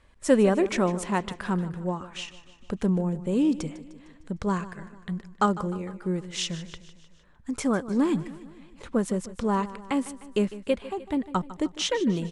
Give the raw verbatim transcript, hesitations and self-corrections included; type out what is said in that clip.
So the other trolls had to come and wash, but the more they did, the blacker and uglier grew the shirt, until at length it was as black as if it had been up the chimney.